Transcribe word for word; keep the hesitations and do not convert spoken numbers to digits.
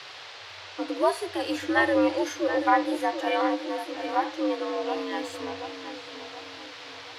Odgłosy te i szmery nie uszły uwagi zaczajonych nasłuchiwaczy niedomówień leśnych.